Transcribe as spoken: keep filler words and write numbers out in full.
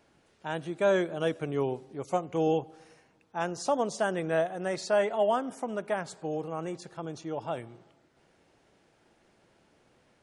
And you go and open your, your front door, and someone's standing there, and they say, oh, I'm from the gas board, and I need to come into your home.